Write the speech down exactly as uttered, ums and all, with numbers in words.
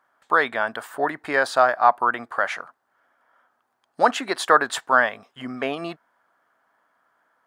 spray gun to forty P S I operating pressure. Once you get started spraying, you may need